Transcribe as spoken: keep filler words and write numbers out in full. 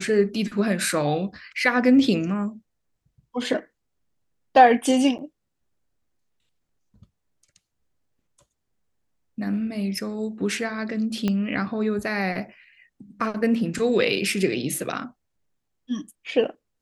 是地图很熟，是阿根廷吗？不是，但是接近。南美洲不是阿根廷，然后又在阿根廷周围，是这个意思吧？嗯，是的。